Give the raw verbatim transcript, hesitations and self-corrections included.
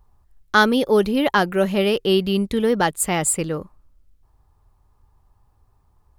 আমি অধীৰ আগ্ৰহেৰে এই দিনটোলৈ বাট চাই আছিলো।